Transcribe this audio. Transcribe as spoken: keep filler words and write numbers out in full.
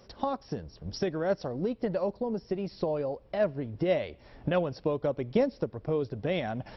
Toxins from cigarettes are leaked into Oklahoma City soil every day. No one spoke up against the proposed ban.